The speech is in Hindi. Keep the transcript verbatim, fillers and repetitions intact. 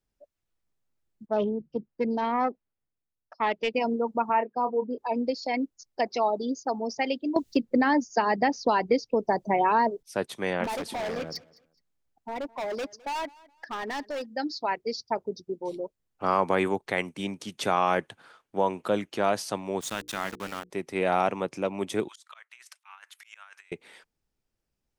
वही कितना खाते थे हम लोग बाहर का, वो भी अंडशन, कचौड़ी समोसा, लेकिन वो कितना ज्यादा स्वादिष्ट होता था यार। सच में यार, हमारे सच में यार। कॉलेज हमारे कॉलेज का खाना तो एकदम स्वादिष्ट था, कुछ भी बोलो। हाँ भाई, वो कैंटीन की चाट, वो अंकल क्या समोसा चाट बनाते थे यार, मतलब मुझे उसका टेस्ट आज भी याद है।